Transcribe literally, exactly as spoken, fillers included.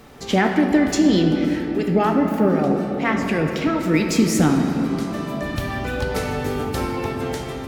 Chapter thirteen with Robert Furrow, pastor of Calvary, Tucson.